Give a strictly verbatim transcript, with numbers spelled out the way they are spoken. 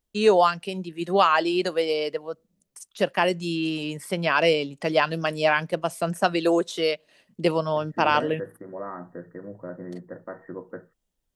Io o anche individuali, dove devo c cercare di insegnare l'italiano in maniera anche abbastanza veloce, devono Eh sì, impararlo in sicuramente è stimolante, perché comunque alla fine interfacci con pers